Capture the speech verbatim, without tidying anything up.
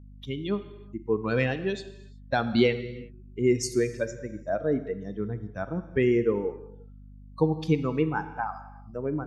pequeño, tipo nueve años, también estuve en clases de guitarra y tenía yo una guitarra, pero como que no me mataba, no me mataba.